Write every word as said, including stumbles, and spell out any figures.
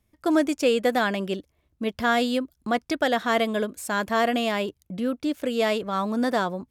ഇറക്കുമതി ചെയ്തതാണെങ്കിൽ, മിഠായിയും മറ്റ് പലഹാരങ്ങളും സാധാരണയായി ഡ്യൂട്ടി ഫ്രീയായി വാങ്ങുന്നതാവും